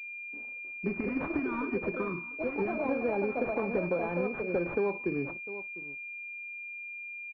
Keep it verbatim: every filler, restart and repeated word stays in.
Llenços realistes contemporanis pel seu optimisme.